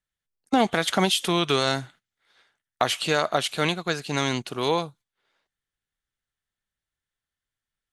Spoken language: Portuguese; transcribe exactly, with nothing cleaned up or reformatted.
Não, praticamente tudo, é. Acho que a, acho que a única coisa que não entrou.